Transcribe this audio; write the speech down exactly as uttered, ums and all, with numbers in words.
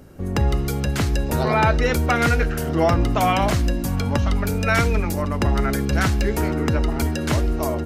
Pelatih panganan gontol, mosok menang nang kono panganan daging ning Indonesia panganan gontol.